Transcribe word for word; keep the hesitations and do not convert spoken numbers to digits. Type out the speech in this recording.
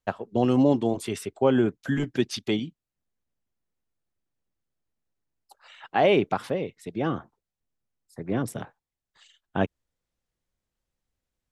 Alors, dans le monde entier, c'est quoi le plus petit pays? Ah, hey, parfait, c'est bien. C'est bien ça.